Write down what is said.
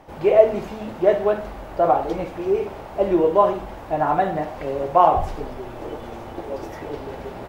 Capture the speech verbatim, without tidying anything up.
جه قال لي في جدول تبع ال إن إف بي إيه، قال لي والله انا عملنا بعض